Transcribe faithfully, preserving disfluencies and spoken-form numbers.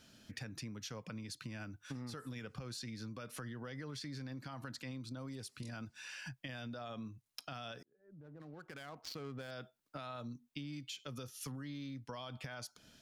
ten team would show up on E S P N, mm-hmm. certainly the postseason. But for your regular season in conference games, no E S P N. And um, uh, they're going to work it out so that um, each of the three broadcast